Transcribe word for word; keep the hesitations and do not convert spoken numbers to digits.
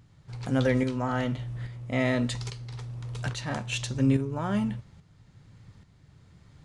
another new line and attach to the new line.